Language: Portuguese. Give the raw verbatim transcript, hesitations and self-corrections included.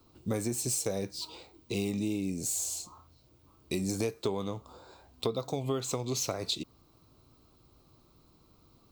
Mas esses sets, eles, eles detonam toda a conversão do site.